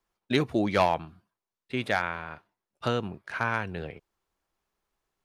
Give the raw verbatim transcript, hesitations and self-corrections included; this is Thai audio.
ลิเวอร์พูลยอมที่จะเพิ่มค่าเหนื่อย